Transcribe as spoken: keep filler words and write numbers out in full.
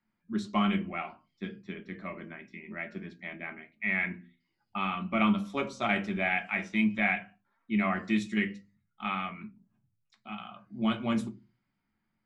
responded well to, to, to COVID nineteen, right, to this pandemic. And, um, but on the flip side to that, I think that, you know, our district, um, uh, once,